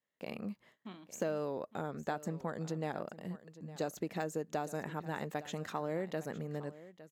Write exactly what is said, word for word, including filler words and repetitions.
So um, that's important to know. Just because it doesn't have that infection color doesn't mean that it